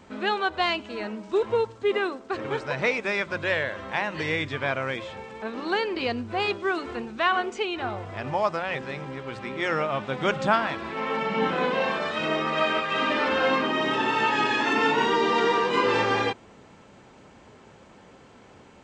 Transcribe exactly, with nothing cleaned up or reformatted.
Vilma Bankian, boop-boop-be-doop. It was the heyday of the dare and the age of adoration. Of Lindy and Babe Ruth and Valentino. And more than anything, it was the era of the good time.